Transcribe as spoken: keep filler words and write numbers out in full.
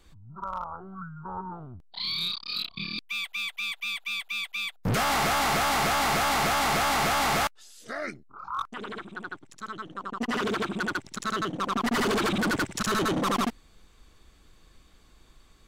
Sing!